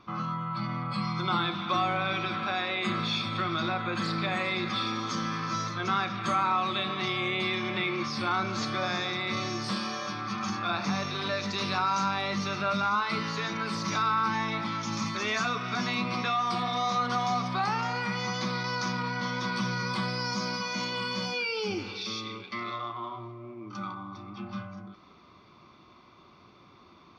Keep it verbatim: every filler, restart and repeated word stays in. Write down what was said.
And I borrowed a page from a leopard's cage, and I prowled in the evening sun's glaze, a head lifted high to the light in the sky, the opening dawn of age. She was long gone.